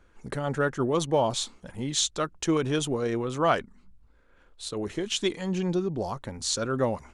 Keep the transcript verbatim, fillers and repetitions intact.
The contractor was boss, and he stuck to it his way was right. So we hitched the engine to the block and set her going.